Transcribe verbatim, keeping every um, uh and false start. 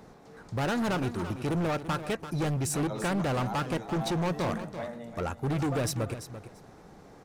Barang haram itu dikirim lewat paket yang diselipkan dalam paket kunci motor. Pelaku diduga sebagai